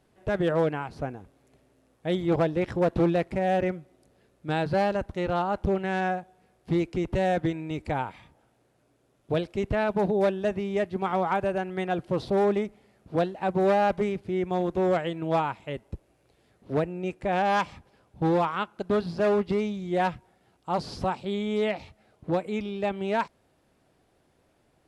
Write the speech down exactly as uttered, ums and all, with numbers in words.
تبعون أحسنه. أيها الإخوة الأكارم، ما زالت قراءتنا في كتاب النكاح، والكتاب هو الذي يجمع عددا من الفصول والأبواب في موضوع واحد. والنكاح هو عقد الزوجية الصحيح وإن لم يحصل